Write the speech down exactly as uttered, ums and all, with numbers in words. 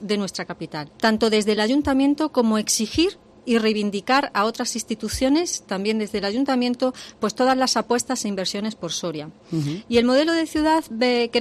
de nuestra capital, tanto desde el Ayuntamiento como exigir y reivindicar a otras instituciones, también desde el Ayuntamiento, pues todas las apuestas e inversiones por Soria. Uh-huh. Y el modelo de ciudad ve, que